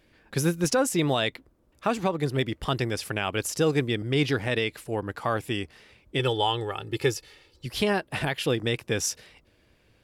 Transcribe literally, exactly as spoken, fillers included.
Because this, this does seem like House Republicans may be punting this for now, but it's still going to be a major headache for McCarthy in the long run, because you can't actually make this